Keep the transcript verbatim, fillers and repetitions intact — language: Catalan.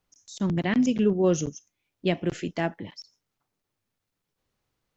Són grans i globosos, i aprofitables.